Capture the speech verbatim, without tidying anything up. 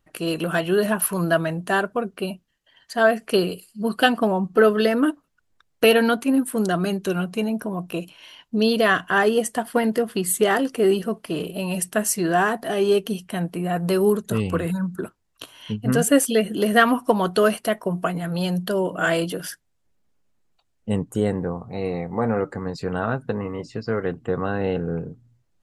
que los ayudes a fundamentar porque sabes que buscan como un problema, pero no tienen fundamento, no tienen como que, mira, hay esta fuente oficial que dijo que en esta ciudad hay X cantidad de hurtos, por Sí. ejemplo. Ujú. Entonces les, les damos como todo este acompañamiento a ellos. Entiendo. Eh, bueno, lo que mencionabas al inicio sobre el tema del,